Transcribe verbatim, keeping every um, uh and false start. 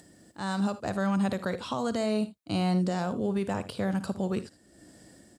Um, hope everyone had a great holiday, and uh, we'll be back here in a couple of weeks.